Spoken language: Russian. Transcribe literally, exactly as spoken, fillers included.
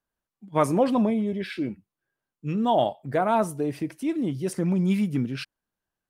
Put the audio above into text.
возможно, мы ее решим. Но гораздо эффективнее, если мы не видим решения.